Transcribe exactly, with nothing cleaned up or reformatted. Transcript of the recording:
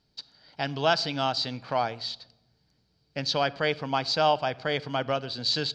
and blessing us in Christ. And so I pray for myself, I pray for my brothers and sisters,